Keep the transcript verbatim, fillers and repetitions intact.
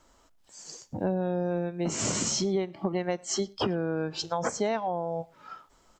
Euh, mais s'il y a une problématique euh, financière, on,